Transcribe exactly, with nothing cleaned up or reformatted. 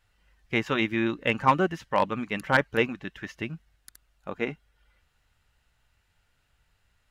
Okay, so if you encounter this problem, you can try playing with the twisting. Okay.